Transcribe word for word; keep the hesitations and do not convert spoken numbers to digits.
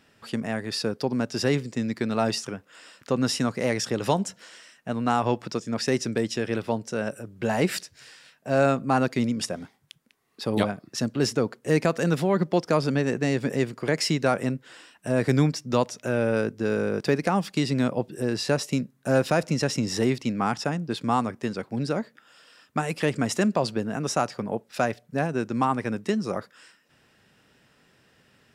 Mocht je hem ergens uh, tot en met de zeventiende kunnen luisteren, dan is hij nog ergens relevant. En daarna hopen we dat hij nog steeds een beetje relevant uh, blijft. Uh, maar dan kun je niet meer stemmen. Zo ja. uh, simpel is het ook. Ik had in de vorige podcast, even, even correctie daarin, uh, genoemd dat uh, de Tweede Kamerverkiezingen op uh, zestien, uh, vijftien, zestien, zeventien maart zijn. Dus maandag, dinsdag, woensdag. Maar ik kreeg mijn stempas binnen en er staat gewoon op vijf, ja, de, de maandag en de dinsdag.